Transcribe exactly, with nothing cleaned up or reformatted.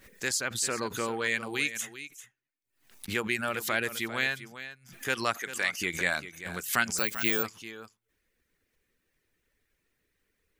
This episode will go away in a week. You'll be notified if you win. Good luck and thank you again. And with friends like you,